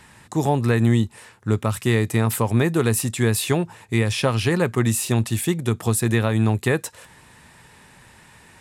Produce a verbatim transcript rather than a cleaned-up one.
Courant de la nuit, le parquet a été informé de la situation et a chargé la police scientifique de procéder à une enquête.